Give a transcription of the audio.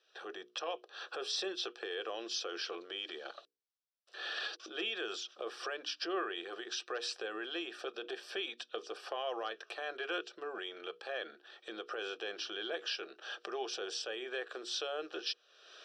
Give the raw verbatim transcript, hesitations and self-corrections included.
hooded top have since appeared on social media. Leaders of French Jewry have expressed their relief at the defeat of the far-right candidate Marine Le Pen in the presidential election, but also say they're concerned that she